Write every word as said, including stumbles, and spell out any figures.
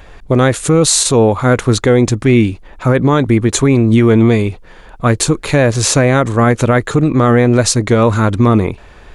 When I first saw how it was going to be, how it might be between you and me, I took care to say outright that I couldn't marry unless a girl had money.